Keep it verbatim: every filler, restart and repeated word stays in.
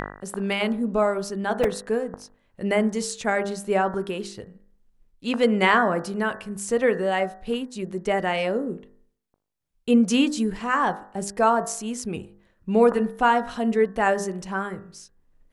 as the man who borrows another's goods and then discharges the obligation. Even now I do not consider that I have paid you the debt I owed. Indeed you have, as God sees me, more than five hundred thousand times.